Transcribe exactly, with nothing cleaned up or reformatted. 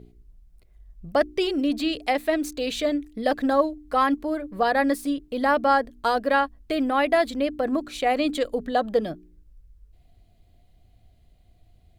बत्ती निजी FM. Station Lucknow, Kanpur, Varanasi, Allahabad, Agra ते नोएडा जनेह् प्रमुख शैह्‌रें च उपलब्ध न।